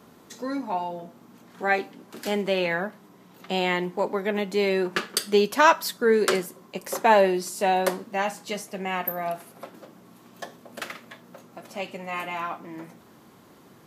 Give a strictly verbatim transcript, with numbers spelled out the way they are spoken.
screw hole right in there, and what we're going to do, the top screw is exposed, so that's just a matter of of taking that out and